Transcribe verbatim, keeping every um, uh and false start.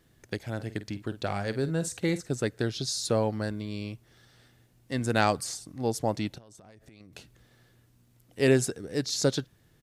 they kind of take a deeper dive in this case, because like there's just so many ins and outs, little small details. I think it is it's such a